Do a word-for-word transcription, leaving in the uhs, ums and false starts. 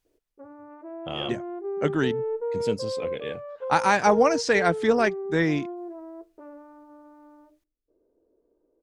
Um, yeah, agreed. Consensus. Okay, yeah. I I, I want to say I feel like they.